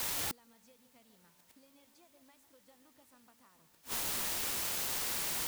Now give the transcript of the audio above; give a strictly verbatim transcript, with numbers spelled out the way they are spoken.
La magia di Karima, l'energia del maestro Gianluca Sambataro.